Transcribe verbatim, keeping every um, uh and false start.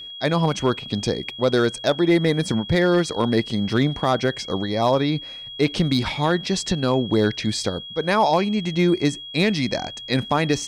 I know how much work it can take. Whether it's everyday maintenance and repairs or making dream projects a reality, it can be hard just to know where to start. But now all you need to do is Angie that and find a